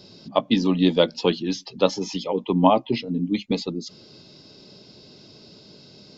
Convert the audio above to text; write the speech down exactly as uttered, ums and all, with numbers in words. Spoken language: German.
Abisolierwerkzeug ist, dass es sich automatisch an den Durchmesser des